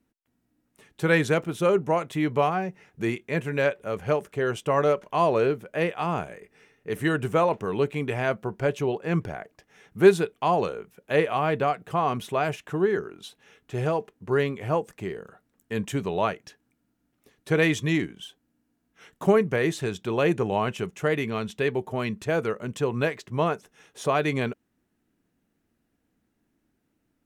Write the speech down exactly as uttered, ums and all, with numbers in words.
Today's episode brought to you by the Internet of Healthcare startup Olive A I. If you're a developer looking to have perpetual impact, visit olive A I dot com slash careers to help bring healthcare into the light. Today's news. Coinbase has delayed the launch of trading on stablecoin Tether until next month, citing an